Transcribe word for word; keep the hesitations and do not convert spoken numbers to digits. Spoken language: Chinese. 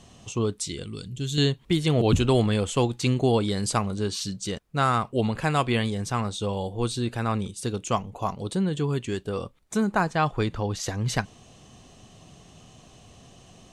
说的结论，就是毕竟我觉得我们有受经过延上的这个事件，那我们看到别人延上的时候，或是看到你这个状况，我真的就会觉得真的大家回头想想，